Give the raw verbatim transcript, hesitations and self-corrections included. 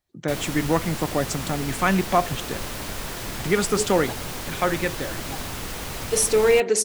that you've been working for quite some time, and you finally published it. Give us the story. How did you get there? The story of the